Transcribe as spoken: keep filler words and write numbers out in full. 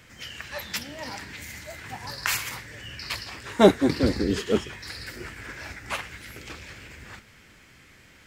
Ich